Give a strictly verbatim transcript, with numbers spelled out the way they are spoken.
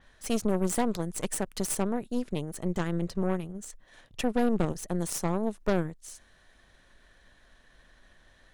sees no resemblance except to summer evenings and diamond mornings, to rainbows and the song of birds.